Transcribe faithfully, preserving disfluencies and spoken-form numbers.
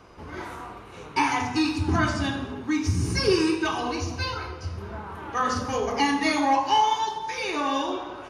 as each person received the Holy Spirit. Verse four, and they were all filled